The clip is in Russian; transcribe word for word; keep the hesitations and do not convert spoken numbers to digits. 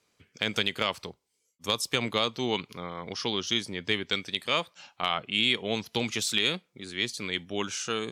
Энтони Крафту. В двадцать первом году э, ушел из жизни Дэвид Энтони Крафт, а, и он в том числе известен наибольше